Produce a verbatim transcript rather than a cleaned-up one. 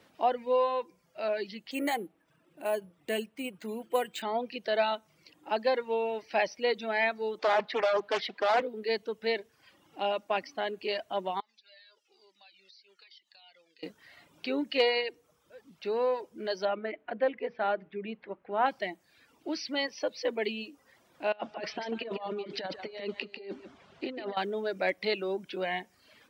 और वो यकीनन ढलती धूप और छाँव की तरह अगर वो फैसले जो हैं वो उतार चढ़ाव का शिकार होंगे तो फिर पाकिस्तान के अवाम जो है वो मायूसियों का शिकार होंगे, क्योंकि जो निज़ाम अदल के साथ जुड़ी तवक्कुआत हैं उसमें सबसे बड़ी पाकिस्तान के अवाम ये चाहते हैं कि, कि इन ऐवानों में बैठे लोग जो हैं